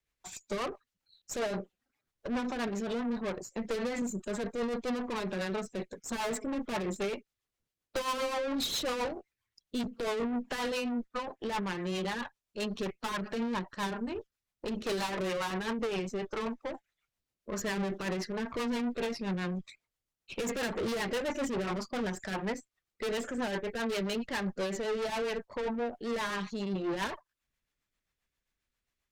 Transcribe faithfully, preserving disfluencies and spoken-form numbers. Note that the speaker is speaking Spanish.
pastor, o sea, no, para mí son los mejores. Entonces necesito hacerte un último comentario al respecto. ¿Sabes que me parece todo un show y todo un talento la manera en que parten la carne, en que la rebanan de ese trompo? O sea, me parece una cosa impresionante. Espérate, y antes de que sigamos con las carnes, tienes que saber que también me encantó ese día ver cómo la agilidad